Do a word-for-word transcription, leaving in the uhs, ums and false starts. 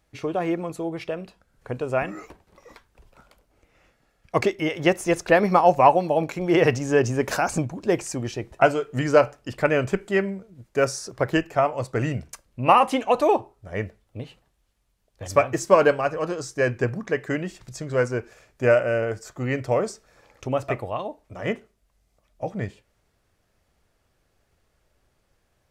Schulterheben und so gestemmt? Könnte sein. Okay, jetzt, jetzt klär mich mal auf, warum, warum kriegen wir hier diese, diese krassen Bootlegs zugeschickt? Also, wie gesagt, ich kann dir einen Tipp geben. Das Paket kam aus Berlin. Martin Otto? Nein. Nicht? Es war, ist zwar der Martin Otto, ist der, der Bootleg-König, beziehungsweise der äh, skurrilen Toys. Thomas Pecoraro? Nein, auch nicht.